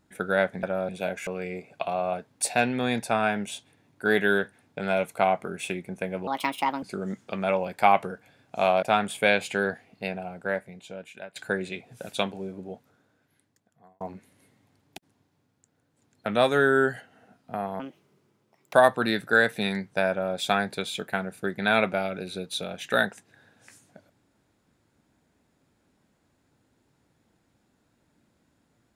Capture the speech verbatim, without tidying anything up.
for graphene data is actually uh, ten million times greater than that of copper. So you can think of electrons traveling through a metal like copper uh, times faster in uh, graphene. So that's, that's crazy. That's unbelievable. Um, another um, property of graphene that uh, scientists are kind of freaking out about is its uh, strength.